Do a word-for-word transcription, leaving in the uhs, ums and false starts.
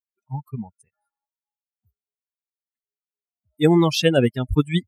en commentaire. Et on enchaîne avec un produit